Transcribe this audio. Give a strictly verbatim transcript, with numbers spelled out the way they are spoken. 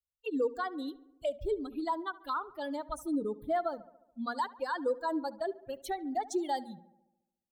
की लोकांनी तेथील महिलांना काम करण्यापासून रोखल्यावर मला त्या लोकांबद्दल प्रचंड चीड आली.